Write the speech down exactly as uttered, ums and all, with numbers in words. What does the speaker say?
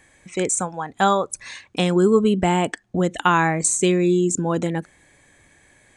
benefit someone else. And we will be back with our series, More Than a